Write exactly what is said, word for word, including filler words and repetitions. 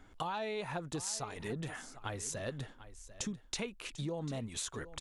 I have decided, I said, to take your manuscript